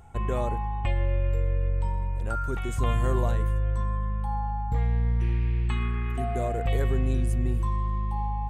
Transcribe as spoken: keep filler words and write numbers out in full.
My daughter, and I put this on her life. If your daughter ever needs me,